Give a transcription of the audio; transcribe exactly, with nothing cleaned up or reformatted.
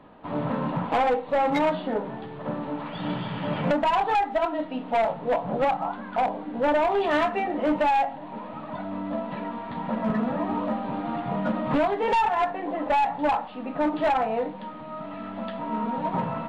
Alright, so mushroom. The Bowser has done this before. What, what, oh, what only happens is that the only thing that happens is that, watch, you become giant.